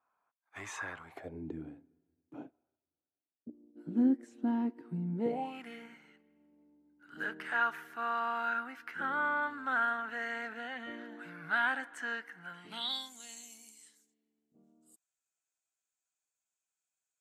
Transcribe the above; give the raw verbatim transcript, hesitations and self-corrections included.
They said we couldn't do it, but looks like we made it. Look how far we've come, my baby. We might have took the long way.